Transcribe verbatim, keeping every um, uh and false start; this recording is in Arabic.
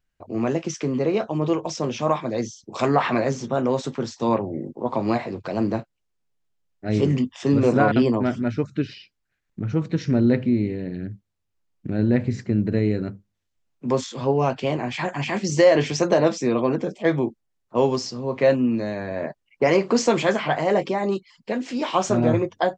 وملاك اسكندريه هم دول اصلا اللي شهروا احمد عز وخلوا احمد عز بقى اللي هو سوبر ستار ورقم واحد والكلام ده. ايوه. فيلم فيلم بس لا، الرهينه. ما, ما شفتش ما شفتش ملاكي ملاكي اسكندرية ده. بص هو كان، انا مش عارف، انا مش عارف ازاي، انا مش مصدق نفسي رغم ان انت بتحبه. هو بص هو كان آه، يعني القصه مش عايز احرقها لك يعني. كان في حصل اه. جريمه قتل